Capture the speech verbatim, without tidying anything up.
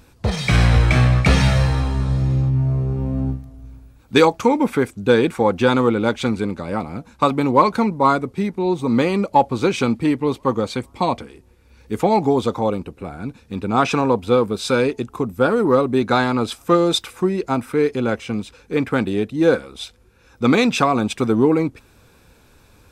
The October fifth date for general elections in Guyana has been welcomed by the People's, the main opposition People's Progressive Party. If all goes according to plan, international observers say it could very well be Guyana's first free and fair elections in twenty-eight years. The main challenge to the ruling